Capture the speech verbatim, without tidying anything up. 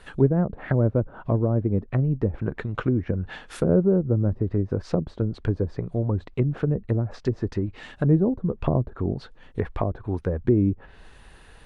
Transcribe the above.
without, however, arriving at any definite conclusion, further than that it is a substance possessing almost infinite elasticity, and whose ultimate particles, if particles there be,